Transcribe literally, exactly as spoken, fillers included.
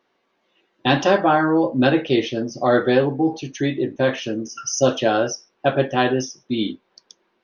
Antiviral medications are available to treat infections such as hepatitis B.